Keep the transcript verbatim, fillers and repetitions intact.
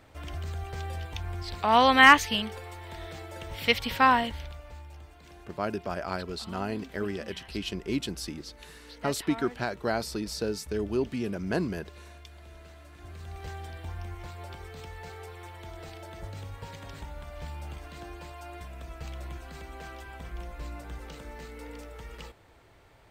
That's all I'm asking. fifty-five. Provided by Iowa's nine area education agencies. House Speaker Pat Grassley says there will be an amendment.